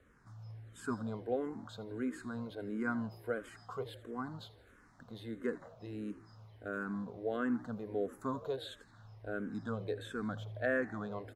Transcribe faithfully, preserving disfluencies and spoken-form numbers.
Sauvignon Blancs and Rieslings and young, fresh, crisp wines, because you get the um, wine can be more focused. Um, you don't get so much air going onto